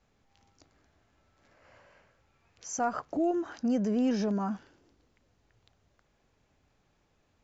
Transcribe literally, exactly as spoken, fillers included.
сахком недвижимо